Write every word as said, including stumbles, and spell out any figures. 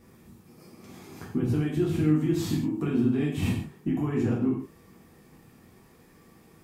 Meu excelentíssimo senhor vice-presidente e corregedor